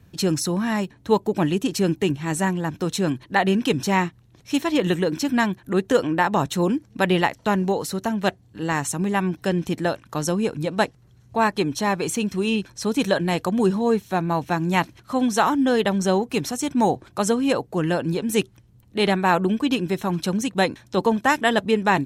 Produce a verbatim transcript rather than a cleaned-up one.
Thị trường số hai thuộc Cục Quản lý Thị trường tỉnh Hà Giang làm tổ trưởng đã đến kiểm tra. Khi phát hiện lực lượng chức năng, đối tượng đã bỏ trốn và để lại toàn bộ số tang vật là sáu mươi lăm cân thịt lợn có dấu hiệu nhiễm bệnh. Qua kiểm tra vệ sinh thú y, số thịt lợn này có mùi hôi và màu vàng nhạt, không rõ nơi đóng dấu kiểm soát giết mổ, có dấu hiệu của lợn nhiễm dịch. Để đảm bảo đúng quy định về phòng chống dịch bệnh, tổ công tác đã lập biên bản